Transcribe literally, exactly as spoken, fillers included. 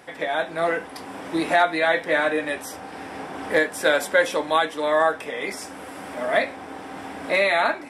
iPad. Note we have the iPad in its its uh, special modular R case. All right, and